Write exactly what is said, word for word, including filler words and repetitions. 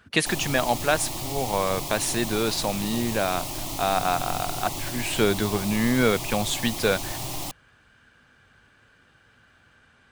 Qu'est-ce que tu mets en place pour, heu, passer de cent mille à à à à plus, heu, de revenus, heu, puis ensuite, heu